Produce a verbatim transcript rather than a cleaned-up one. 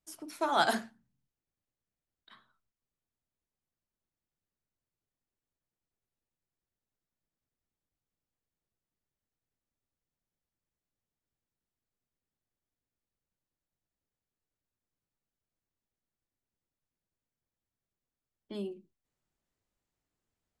Escuto falar. Sim.